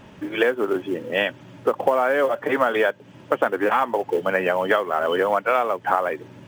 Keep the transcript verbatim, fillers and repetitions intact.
ဒီလဲဆိုလို့ရှိရင်သူခေါ်လာတဲ့ကခိမလေးကပတ်စံတပြားမဟုတ်ကုန်မနဲ့ရန်ကုန်ရောက်လာတယ်ရန်ကုန်တက်လာလောက်ထားလိုက်တယ်